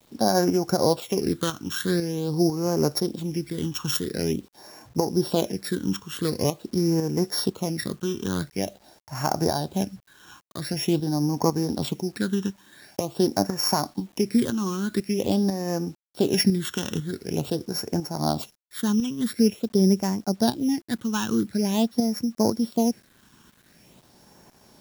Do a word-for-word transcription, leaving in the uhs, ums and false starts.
der jo kan opstå i børns øh, hoveder, eller ting, som de bliver interesseret i. Hvor vi før i tiden skulle slå op i øh, leksikons og bøger. Ja, der har vi iPad'en. Og så siger vi, nu går vi ind, og så googler vi det, og finder det sammen. Det giver noget, det giver en øh, fælles nysgerrighed, eller fælles interesse. Samlingen er slut for denne gang, og børnene er på vej ud på legepladsen, hvor de får